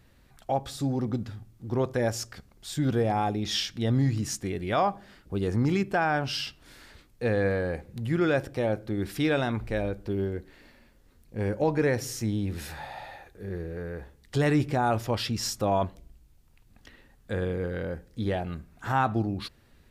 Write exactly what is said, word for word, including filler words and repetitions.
abszurd, groteszk, szürreális, ilyen műhisztéria, hogy ez militáns, gyűlöletkeltő, félelemkeltő, agresszív, klerikál fasiszta, ilyen háborús